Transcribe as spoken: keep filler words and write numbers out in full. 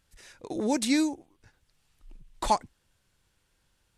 Would you... Co